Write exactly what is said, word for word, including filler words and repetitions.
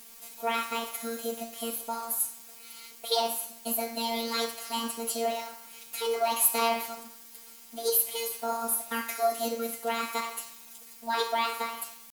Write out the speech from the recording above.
Graphite coated the P S balls. P S is a very light plant material, kind of like styrofoam. These P S balls are coated with graphite. Why graphite?